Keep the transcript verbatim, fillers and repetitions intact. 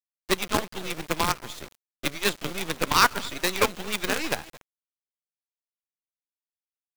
then you don't believe in democracy. If you just believe in democracy, then you don't believe in any of that.